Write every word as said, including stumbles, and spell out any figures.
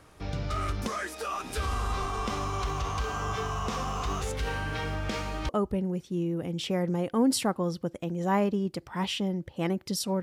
Open with you and shared my own struggles with anxiety, depression, panic disorder.